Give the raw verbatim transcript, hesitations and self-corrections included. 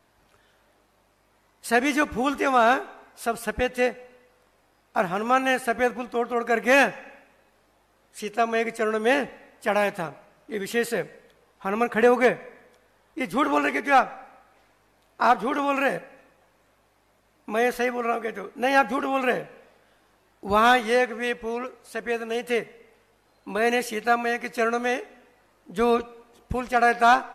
सभी जो फूल थे वहां सब सफेद थे, और हनुमान ने सफेद फूल तोड़ तोड़ करके सीता मैया के चरणों में चढ़ाया था। ये विशेष है। हनुमान खड़े हो गए, ये झूठ बोल रहे क्या? आप झूठ बोल रहे, मैं सही बोल रहा हूं क्या? तो नहीं, आप झूठ बोल रहे, वहां एक भी फूल सफेद नहीं थे। मैंने सीता मैया के चरणों में जो फूल चढ़ाया था